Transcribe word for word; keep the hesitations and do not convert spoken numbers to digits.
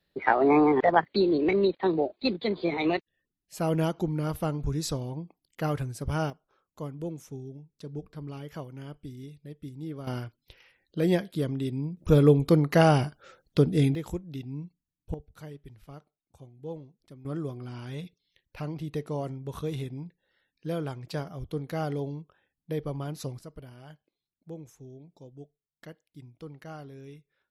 เขายังแต่ว่าปีนี้มันมีทั้งบกกินจนสิให้หมดชาวนากุมนาฟังผู้ที่สองกล่าวถึงสภาพก่อนบ้งฝูงจะบุกทำลายข้าวนาปีในปีนี้ว่าระยะเกี่ยมดินเพื่อลงต้นกล้าตนเองได้ขุดดินพบไข่เป็นฟักของบ้งจำนวนหลวงหลายทั้งที่แต่ก่อนบ่เคยเห็นแล้วหลังจากเอาต้นกล้าลงได้ประมาณสองสัปดาห์บ้งฝูงก็บุกกัดกินต้นกล้าเลย